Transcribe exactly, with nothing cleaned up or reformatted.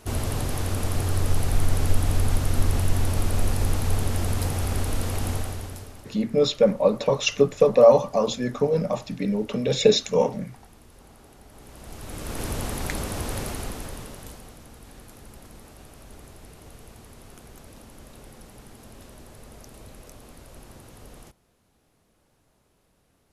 Ergebnis beim Alltagsspritverbrauch Auswirkungen auf die Benotung der Testwagen.